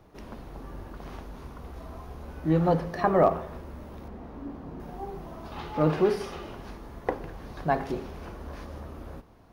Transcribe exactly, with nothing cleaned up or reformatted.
remote camera, Bluetooth connecting.